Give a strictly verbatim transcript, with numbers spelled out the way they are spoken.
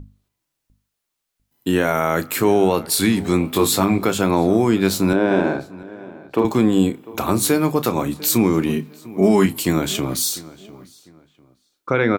いやー、今日は随分と参加者が多いですね。特に男性の方がいつもより多い気がします。彼が